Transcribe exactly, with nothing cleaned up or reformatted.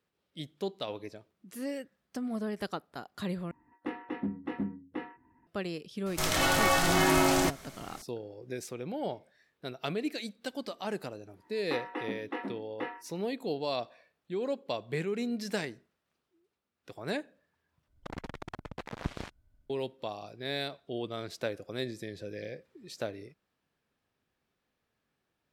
行っとったわけじゃん。ずっと戻りたかったカリフォルニア。やっぱり広いところだったから。そうでそれもなんだアメリカ行ったことあるからじゃなくて、えー、っとその以降はヨーロッパベルリン時代とかね、ヨーロッパね横断したりとかね自転車でしたり。